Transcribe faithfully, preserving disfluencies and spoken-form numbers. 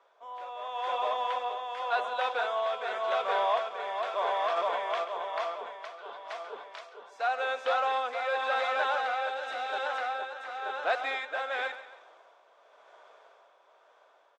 و دیدن